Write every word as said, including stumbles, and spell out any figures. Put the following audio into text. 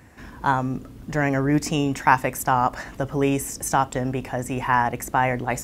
Um, during a routine traffic stop, the police stopped him because he had expired license